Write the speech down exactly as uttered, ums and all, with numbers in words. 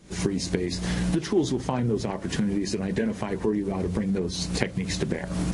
free space, the tools will find those opportunities and identify where you ought to bring those techniques to bear.